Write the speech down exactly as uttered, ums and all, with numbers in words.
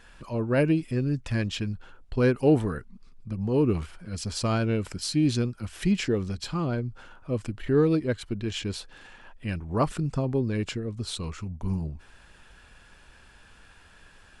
already in attention, play it over it. The motive as a sign of the season, a feature of the time, of the purely expeditious and rough and tumble nature of the social boom.